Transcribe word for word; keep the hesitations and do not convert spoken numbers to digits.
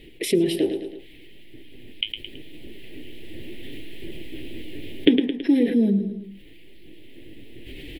しました。はいはい。